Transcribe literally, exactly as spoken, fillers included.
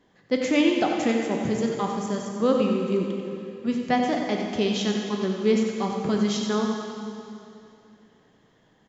The training doctrine for prison officers will be reviewed, with better education on the risk of positional